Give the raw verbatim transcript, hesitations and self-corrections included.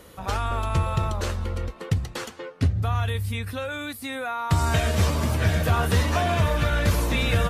But if you close your eyes, does it almost feel